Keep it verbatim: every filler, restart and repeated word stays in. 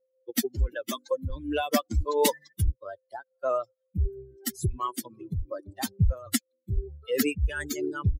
Ukumula bako numla bako. Badaka. Smile for me, badaka. Every kanya ngam